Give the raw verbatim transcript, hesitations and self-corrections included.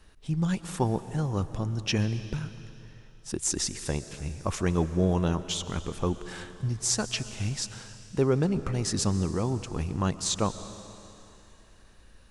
He might fall ill upon the journey back, said Sissy faintly, offering a worn-out scrap of hope. And in such a case, there are many places on the road where he might stop.